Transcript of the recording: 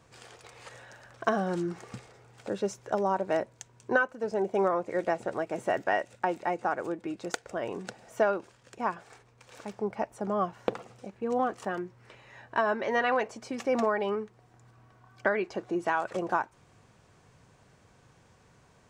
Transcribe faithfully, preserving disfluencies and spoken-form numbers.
Um, there's just a lot of it. Not that there's anything wrong with iridescent, like I said, but I, I thought it would be just plain. So, yeah, I can cut some off if you want some. Um, and then I went to Tuesday morning. I already took these out and got